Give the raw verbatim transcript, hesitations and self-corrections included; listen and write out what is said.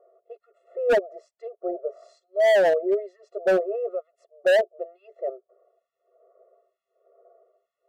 He could feel distinctly the slow, irresistible heave of its bulk beneath him.